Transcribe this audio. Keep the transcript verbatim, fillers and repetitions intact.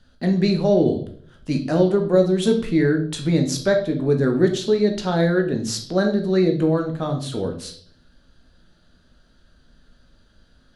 And behold, the elder brothers appeared to be inspected with their richly attired and splendidly adorned consorts.